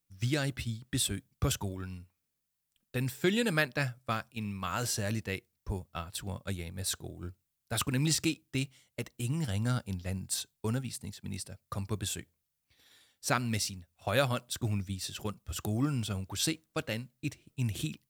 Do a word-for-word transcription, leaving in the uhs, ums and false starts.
V I P-besøg på skolen. Den følgende mandag var en meget særlig dag på Arthur og Jamas skole. Der skulle nemlig ske det, at ingen ringere end landets undervisningsminister kom på besøg. Sammen med sin højre hånd skulle hun vises rundt på skolen, så hun kunne se, hvordan et, en helt